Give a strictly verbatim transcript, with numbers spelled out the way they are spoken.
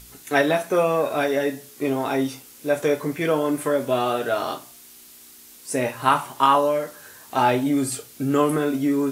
I left the I, I you know I left the computer on for about uh, say half hour. I used normal use